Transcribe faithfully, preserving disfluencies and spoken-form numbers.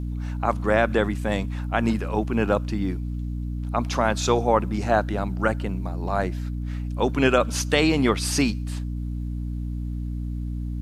I've grabbed everything. I need to open it up to you. I'm trying so hard to be happy. I'm wrecking my life. Open it up and stay in your seat.